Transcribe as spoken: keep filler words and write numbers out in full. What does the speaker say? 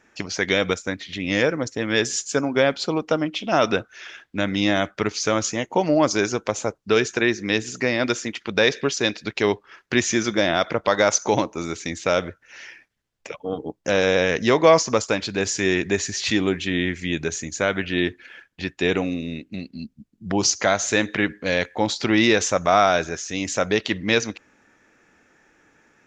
que você ganha bastante dinheiro, mas tem meses que você não ganha absolutamente nada. Na minha profissão, assim, é comum, às vezes, eu passar dois, três meses ganhando, assim, tipo, dez por cento do que eu preciso ganhar para pagar as contas, assim, sabe? Então, é, e eu gosto bastante desse, desse estilo de vida, assim, sabe? De, de ter um, um- um- buscar sempre é, construir essa base, assim, saber que mesmo